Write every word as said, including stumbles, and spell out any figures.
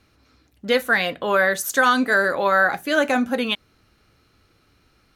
different or stronger, or I feel like I'm putting in